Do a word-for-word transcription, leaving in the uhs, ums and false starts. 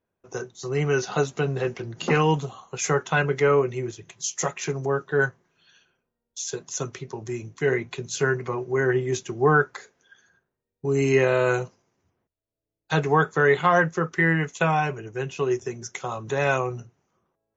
that Zalima's husband had been killed a short time ago, and he was a construction worker. Some people being very concerned about where he used to work. We uh, had to work very hard for a period of time, and eventually things calmed down.